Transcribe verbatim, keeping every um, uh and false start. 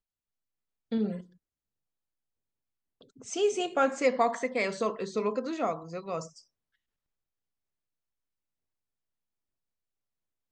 Hum. Sim, sim, pode ser. Qual que você quer? Eu sou, eu sou louca dos jogos, eu gosto.